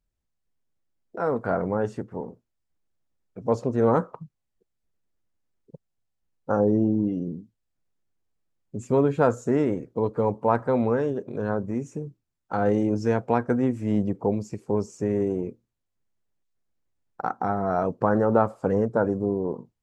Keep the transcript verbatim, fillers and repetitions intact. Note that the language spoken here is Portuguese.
Não, cara, mas tipo, eu posso continuar? Aí, em cima do chassi, coloquei uma placa-mãe, eu já disse. Aí usei a placa de vídeo como se fosse a, a- o painel da frente ali do,